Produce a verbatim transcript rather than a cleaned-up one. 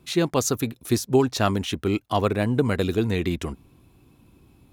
Asia Pacific fistball ചാമ്പ്യൻഷിപ്പിൽ അവർ രണ്ട് മെഡലുകൾ നേടിയിട്ടുണ്ട്.